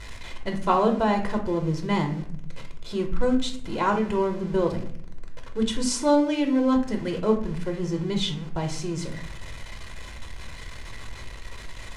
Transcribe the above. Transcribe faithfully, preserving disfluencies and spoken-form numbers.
and followed by a couple of his men, he approached the outer door of the building, which was slowly and reluctantly opened for his admission by Caesar.